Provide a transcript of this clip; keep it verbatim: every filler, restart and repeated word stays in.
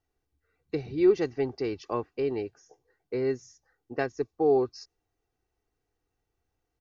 A huge advantage of Enix is that supports